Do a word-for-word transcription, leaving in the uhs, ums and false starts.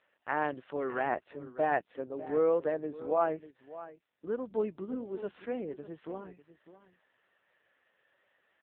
and for rats and bats and the world and his wife, Little Boy Blue was afraid of his life.